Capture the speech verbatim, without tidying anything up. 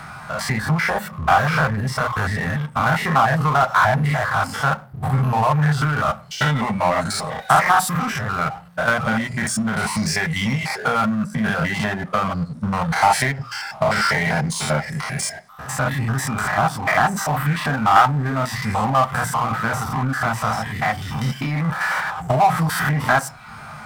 Sie zum Chef, bayerischer Ministerpräsident. Manche meinen sogar eigentlich Herr Kanzler. Guten Morgen, Herr Söder. Schönen guten Morgen, Herr Söder. Ah, Carsten Buschhelle. Äh, bei mir geht es inzwischen sehr wenig. Ähm, in der Regel ähm, nur einen Kaffee, aber später nicht so viel Käse. Das ist natürlich ein bisschen krass. Und ganz offiziellen Namen will natürlich die Sommerpressekonferenz des Bundeskanzlers natürlich eigentlich nicht geben. Worauf kriege ich das?